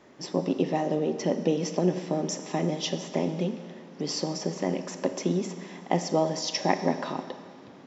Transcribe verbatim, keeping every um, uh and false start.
This will be evaluated based on the firm's financial standing, resources and expertise, as well as track record.